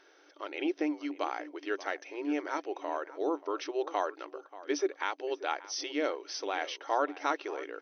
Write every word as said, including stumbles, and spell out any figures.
on anything you buy with your Titanium Apple Card or virtual card number. Visit apple dot co slash card calculator